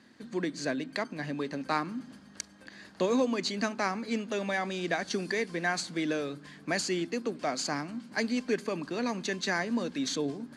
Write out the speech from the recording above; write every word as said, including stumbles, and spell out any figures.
vô địch giải League Cup ngày hai mươi tháng tám. Tối hôm mười chín tháng tám, Inter Miami đã chung kết với Nashville. Messi tiếp tục tỏa sáng, anh ghi tuyệt phẩm cỡ lòng chân trái mở tỷ số.